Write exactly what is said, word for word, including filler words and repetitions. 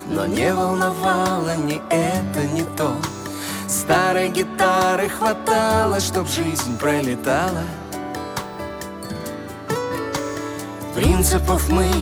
Но не волновало ни это, ни то. Старой гитары хватало, чтоб жизнь пролетала. Принципов мы